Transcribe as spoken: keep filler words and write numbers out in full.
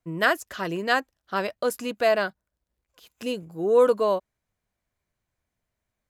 केन्नाच खालीं नात हांवें असलीं पेरां. कितलीं गोड गो!